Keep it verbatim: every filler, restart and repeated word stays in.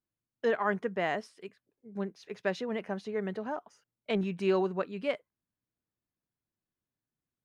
that aren't the best, ex when especially when it comes to your mental health, and you deal with what you get.